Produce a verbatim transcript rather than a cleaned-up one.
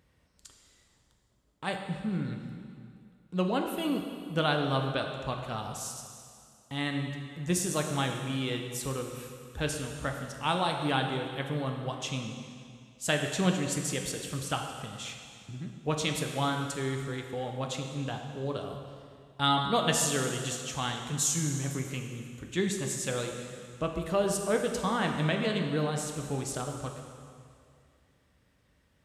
I hmm. The one thing that I love about the podcast, and this is like my weird sort of personal preference, I like the idea of everyone watching, say, the two hundred sixty episodes from start to finish. Mm-hmm. Watching episode one, two, three, four, and watching in that order. Um, not necessarily just to try and consume everything you've produced necessarily, but because over time, and maybe I didn't realize this before we started the podcast,